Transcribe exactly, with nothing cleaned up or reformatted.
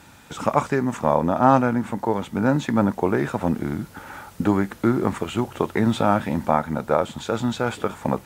Geachte heer mevrouw, naar aanleiding van correspondentie met een collega van u, doe ik u een verzoek tot inzage in pagina duizend zesenzestig van het